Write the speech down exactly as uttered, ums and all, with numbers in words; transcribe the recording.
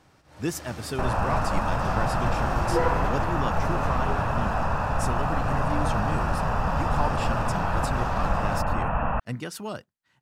This episode is brought to you by Progressive Insurance. Whether you love true crime or comedy, celebrity interviews or news, you call the shots on what's in your podcast queue. And guess what?